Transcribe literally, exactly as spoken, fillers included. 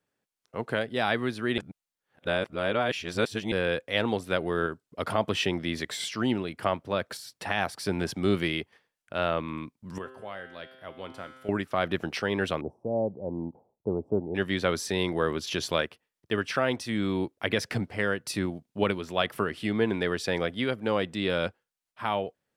Okay. Yeah, I was reading that that actually that's the animals that were accomplishing these extremely complex tasks in this movie um, required, like, at one time, forty-five different trainers on the set, and there were certain interviews I was seeing where it was just like they were trying to, I guess, compare it to what it was like for a human, and they were saying, like, you have no idea how